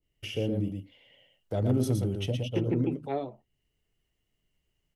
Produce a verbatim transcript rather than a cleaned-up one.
الشام دي، تعملوا سندوتشات شاورما. اه.